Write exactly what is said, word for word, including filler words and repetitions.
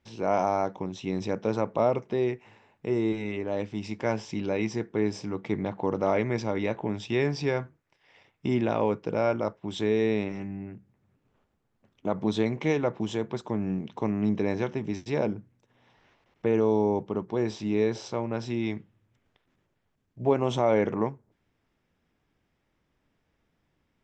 la conciencia, toda esa parte. Eh, la de física sí la hice pues lo que me acordaba y me sabía a conciencia. Y la otra la puse en... ¿La puse en qué? La puse pues con, con inteligencia artificial. Pero, pero pues sí es aún así bueno saberlo.